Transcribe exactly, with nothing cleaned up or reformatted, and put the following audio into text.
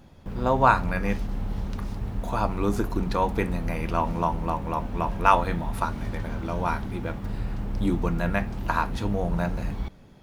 ระหว่างนั้นเนี่ยความรู้สึกคุณโจ๊กเป็นยังไงลองลองลองลองลองเล่าให้หมอฟังหน่อยได้ไหมครับระหว่างที่แบบอยู่บนนั้นนะสามชั่วโมงนั้นนะ